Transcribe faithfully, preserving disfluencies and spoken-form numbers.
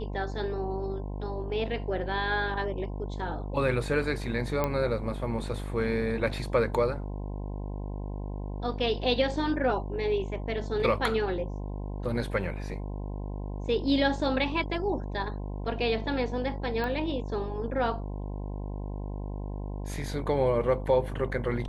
quita, o sea, no, no me recuerda haberla escuchado. O de los Héroes del Silencio, una de las más famosas fue La Chispa Adecuada. Ok, ellos son rock, me dices, pero son rock. Españoles. Son españoles, sí. Sí, ¿y Los Hombres G te gusta? Porque ellos también son de españoles y son rock. Sí, son como rock pop, rock and roll.